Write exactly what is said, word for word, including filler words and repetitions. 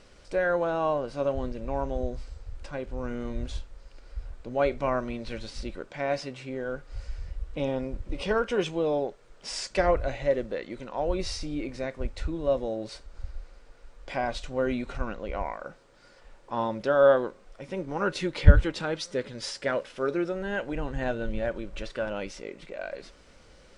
stairwell. This other one's in normal type rooms. The white bar means there's a secret passage here. And the characters will scout ahead a bit. You can always see exactly two levels past where you currently are. Um, there are, I think, one or two character types that can scout further than that. We don't have them yet. We've just got Ice Age guys.